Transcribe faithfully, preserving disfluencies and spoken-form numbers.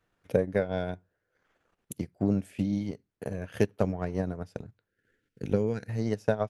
محتاجة يكون في آآ خطة معيّنة مثلًا، اللي هو هي ساعة